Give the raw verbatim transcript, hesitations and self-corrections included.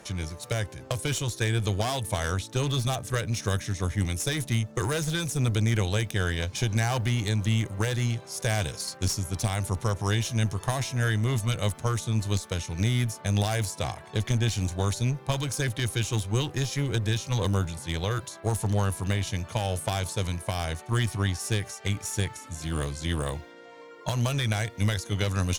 is expected. Officials stated the wildfire still does not threaten structures or human safety, but residents in the Bonito Lake area should now be in the ready status. This is the time for preparation and precautionary movement of persons with special needs and livestock. If conditions worsen, public safety officials will issue additional emergency alerts, or for more information, call five seven five, three three six, eight six zero zero. On Monday night, New Mexico Governor Michelle